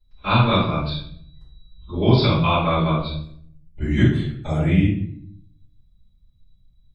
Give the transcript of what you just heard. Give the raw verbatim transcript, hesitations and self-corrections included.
Ararat, großer Ararat. Büyük Ari.